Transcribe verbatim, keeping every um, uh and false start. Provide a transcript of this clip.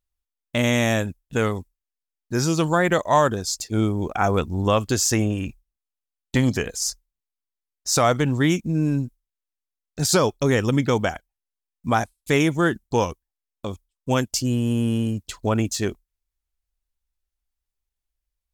And the this is a writer artist who I would love to see do this. So I've been reading. So, okay, let me go back. My favorite book of twenty twenty-two